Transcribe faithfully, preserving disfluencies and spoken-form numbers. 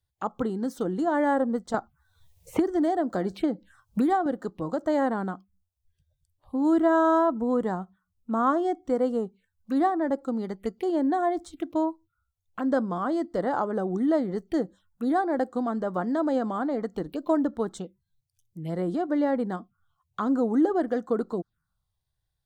அப்படின்னு சொல்லி அழ ஆரம்பிச்சா. சிறிது நேரம் கழிச்சு விழாவிற்கு போக தயாரானா. பூரா பூரா மாயத்திரையை விழா நடக்கும் இடத்துக்கு என்ன அழைச்சிட்டு போ. அந்த மாயத்திரை அவளை உள்ள இழுத்து விழா நடக்கும் அந்த வண்ணமயமான இடத்திற்கு கொண்டு போச்சு. நிறைய விளையாடினான். அங்கு உள்ளவர்கள் கொடுக்கும்